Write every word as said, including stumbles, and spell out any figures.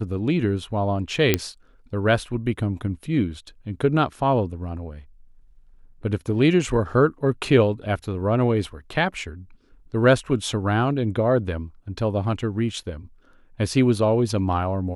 to the leaders while on chase, the rest would become confused and could not follow the runaway. But if the leaders were hurt or killed after the runaways were captured, the rest would surround and guard them until the hunter reached them, as he was always a mile or more